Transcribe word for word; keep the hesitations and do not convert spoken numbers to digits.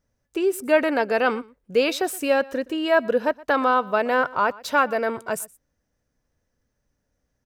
छत्तीसगढ नगरं देशस्य तृतीय बृहत्तम वन आच्छादनम् अस्ति।